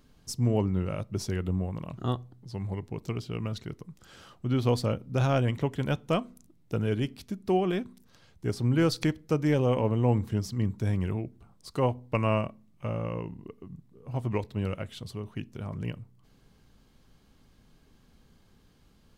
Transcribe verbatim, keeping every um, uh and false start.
mål nu är att besegra demonerna ja. som håller på att terrorisera mänskligheten. Och du sa så här, det här är en klockren etta. Den är riktigt dålig. Det är som lösklippta delar av en långfilm som inte hänger ihop. Skaparna uh, har för bråttom att göra action så de skiter i handlingen.